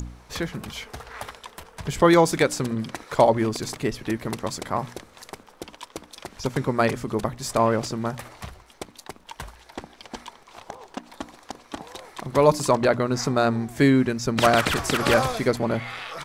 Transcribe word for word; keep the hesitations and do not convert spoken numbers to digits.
Efficient. We should probably also get some car wheels just in case we do come across a car. Because I think we might if we go back to Starry or somewhere. I've got lots of zombie aggro and some um, food and some wear kits over here if you guys want to